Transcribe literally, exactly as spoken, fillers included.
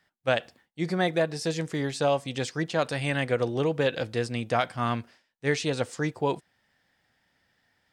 But you can make that decision for yourself. You just reach out to Hannah, go to little bit of disney dot com. There she has a free quote.